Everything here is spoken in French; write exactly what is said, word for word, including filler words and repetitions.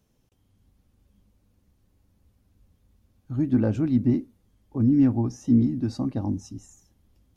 Rue de la Jolie Baie au numéro six mille deux cent quarante-six